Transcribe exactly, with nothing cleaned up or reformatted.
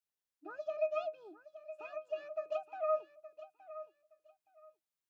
ロイヤルネイビー、サーチ&デストロイ。